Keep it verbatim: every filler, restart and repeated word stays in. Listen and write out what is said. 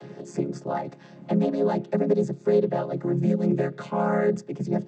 it seems like. And maybe like everybody's afraid about like revealing their cards because you have